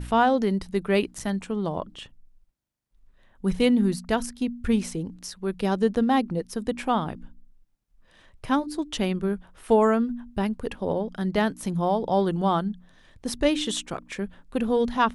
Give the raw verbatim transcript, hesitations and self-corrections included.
filed into the great central lodge, within whose dusky precincts were gathered the magnates of the tribe. Council chamber, forum, banquet hall, and dancing hall all in one, the spacious structure could hold half